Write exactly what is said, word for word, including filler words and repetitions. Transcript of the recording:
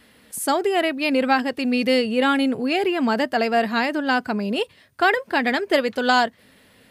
Saudi அரேபிய நிர்வாகத்தின் மீது ஈரானின் உயரிய மத தலைவர் ஹயதுல்லா கமேனி கடும் கண்டனம் தெரிவித்துள்ளார்.